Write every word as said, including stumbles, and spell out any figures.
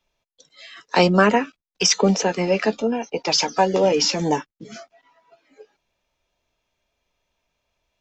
Aimara hizkuntza debekatua eta zapaldua izan da.